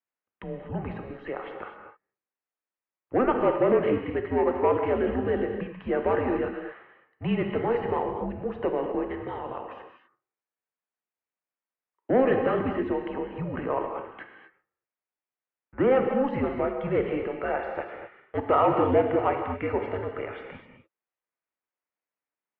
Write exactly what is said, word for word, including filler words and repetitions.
lumisen museasta. Voimakkaat valonheittimet luovat valkealle lumelle pitkiä varjoja niin, että maisema on kuin mustavalkoinen maalaus. Vuoden talvisesonki on juuri alkanut. V M kuusi on vain kivenheiton päässä, mutta auton lämpö haihtuu kehosta nopeasti.